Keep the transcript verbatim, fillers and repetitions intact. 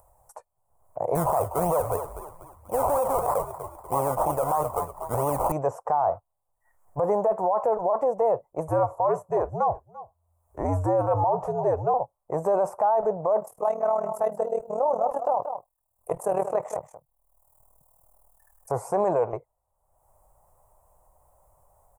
Uh, insight, inwardly. Infinity. You will see the mountain. You will see the sky. But in that water, what is there? Is there a forest there? No. Is there a mountain there? No. Is there a sky with birds flying around inside the lake? No, not at all. It's a reflection. So similarly,